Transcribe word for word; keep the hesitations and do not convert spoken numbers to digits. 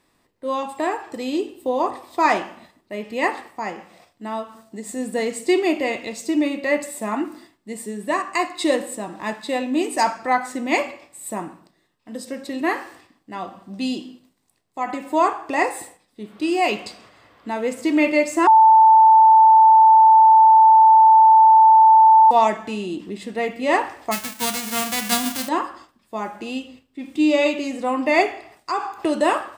two after three, four, five. Right here five. Now this is the estimated estimated sum. This is the actual sum. Actual means approximate sum. Understood, children? Now B. forty-four plus fifty-eight. Now estimated sum forty. We should write here forty-four is rounded down to the forty. fifty-eight is rounded up to the